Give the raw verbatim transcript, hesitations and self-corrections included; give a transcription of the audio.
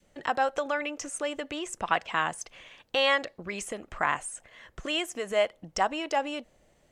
about the Learning to Slay the Beast podcast and recent press. Please visit w w w